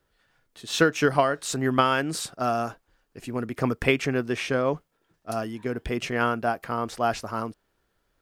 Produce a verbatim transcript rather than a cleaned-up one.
to search your hearts and your minds. Uh, if you want to become a patron of this show, uh, you go to patreon dot com slash the Highlands.